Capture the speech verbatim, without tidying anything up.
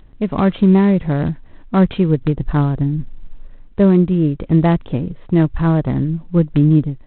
If Archie married her, Archie would be the paladin, though indeed, in that case, no paladin would be needed.